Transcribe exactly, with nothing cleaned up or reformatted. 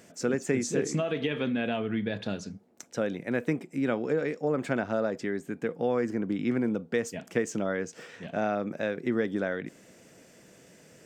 So let's say... It's, so, it's not a given that I would rebaptize him. Totally. And I think, you know, all I'm trying to highlight here is that there are always going to be, even in the best yeah. case scenarios, yeah. um, uh, irregularity.